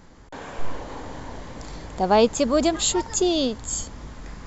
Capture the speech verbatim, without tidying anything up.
давайте будем шутить